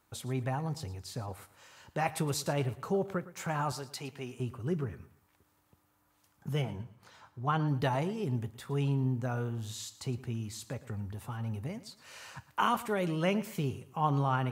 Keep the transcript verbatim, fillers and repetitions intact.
rebalancing itself back to a state of corporate trouser T P equilibrium. Then, one day in between those T P spectrum defining events, after a lengthy online